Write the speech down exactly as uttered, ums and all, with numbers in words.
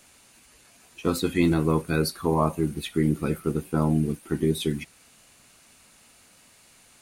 Josefina Lopez co-authored the screenplay for the film with producer J.